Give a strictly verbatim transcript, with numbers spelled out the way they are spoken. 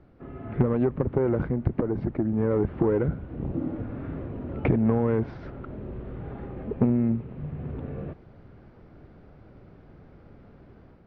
La mayor parte de la gente parece que viniera de fuera, que no es un